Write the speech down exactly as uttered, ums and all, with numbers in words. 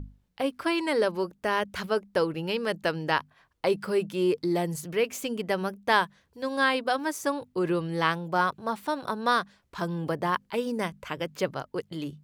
ꯑꯩꯈꯣꯏꯅ ꯂꯧꯕꯨꯛꯇ ꯊꯕꯛ ꯇꯧꯔꯤꯉꯩ ꯃꯇꯝꯗ ꯑꯩꯈꯣꯏꯒꯤ ꯂꯟꯆ ꯕ꯭ꯔꯦꯛꯁꯤꯡꯒꯤꯗꯃꯛꯇ ꯅꯨꯡꯉꯥꯏꯕ ꯑꯃꯁꯨꯡ ꯎꯔꯨꯝ ꯂꯥꯡꯕ ꯃꯐꯝ ꯑꯃ ꯐꯪꯕꯗ ꯑꯩꯅ ꯊꯥꯒꯠꯆꯕ ꯎꯠꯂꯤ꯫